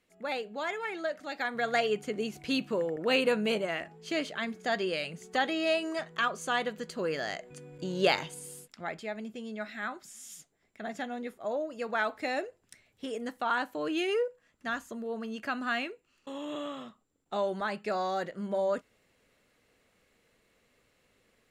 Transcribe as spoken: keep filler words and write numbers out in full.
Wait, why do I look like I'm related to these people? Wait a minute. Shush, I'm studying. Studying outside of the toilet. Yes. Right, do you have anything in your house? Can I turn on your... Oh, you're welcome. Heating the fire for you. Nice and warm when you come home. Oh my God, more...